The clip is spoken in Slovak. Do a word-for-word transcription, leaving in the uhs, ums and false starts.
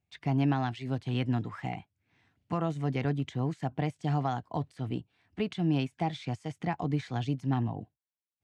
Čka nemala v živote jednoduché. Po rozvode rodičov sa presťahovala k otcovi, pričom jej staršia sestra odišla žiť s mamou.